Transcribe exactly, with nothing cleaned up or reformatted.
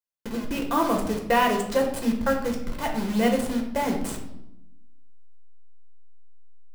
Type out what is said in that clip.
It would be almost as bad as Judson Parker's patent medicine fence.